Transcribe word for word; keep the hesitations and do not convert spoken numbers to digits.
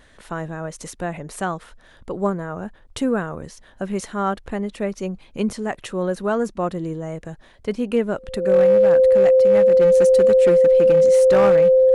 Five hours to spare himself, but one hour, two hours, of his hard, penetrating, intellectual as well as bodily labour did he give up to going about collecting evidence as to the truth of Higgins's story.